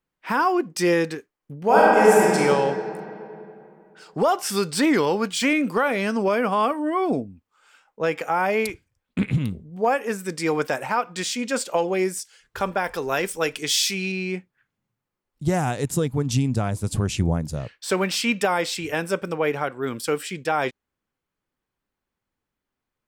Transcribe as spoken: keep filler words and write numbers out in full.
How did... What is the deal? What's the deal with Jean Grey in the White Hot Room? Like, I... what is the deal with that? How does she just always come back alive? Like, is she... Yeah, it's like when Jean dies, that's where she winds up. So when she dies, she ends up in the White Hot Room. So if she dies,